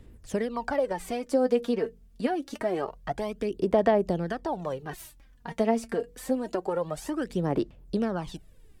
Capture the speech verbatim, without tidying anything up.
それも彼が成長できる良い機会を与えていただいたのだと思います。新しく住むところもすぐ決まり、今は引っ